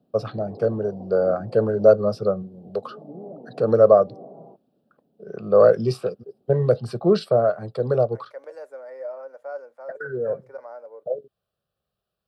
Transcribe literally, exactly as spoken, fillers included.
خلاص إحنا هنكمّل ال هنكمّل اللعب مثلًا بُكرة، هنكمّلها بعده، اللي هو لسه ما تمسكوش فهنكمّلها بُكرة. هنكمّلها زي ما هي آه، أنا فعلًا، فعلًا كنت أيوه، بتقعد كده معانا برضه. أيوه.